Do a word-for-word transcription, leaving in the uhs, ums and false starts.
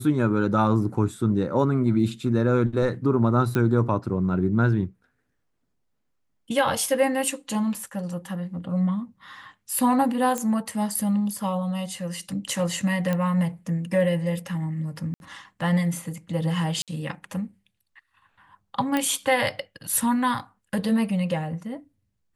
ya böyle daha hızlı koşsun diye. Onun gibi işçilere öyle durmadan söylüyor patronlar, bilmez miyim? Ya işte benim de çok canım sıkıldı tabii bu duruma. Sonra biraz motivasyonumu sağlamaya çalıştım. Çalışmaya devam ettim. Görevleri tamamladım. Benden istedikleri her şeyi yaptım. Ama işte sonra ödeme günü geldi.